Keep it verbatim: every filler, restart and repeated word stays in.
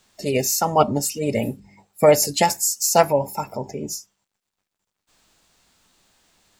is somewhat misleading, for it suggests several faculties.